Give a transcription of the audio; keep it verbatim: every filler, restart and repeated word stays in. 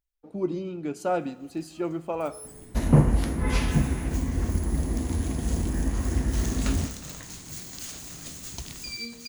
Coringa, sabe? Não sei se você já ouviu falar.